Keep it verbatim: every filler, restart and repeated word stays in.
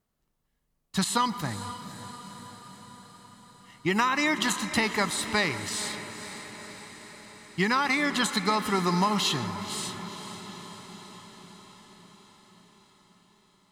to something. You're not here just to take up space. You're not here just to go through the motions.